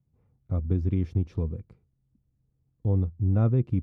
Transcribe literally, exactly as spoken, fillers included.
a bezriešný človek. On naveky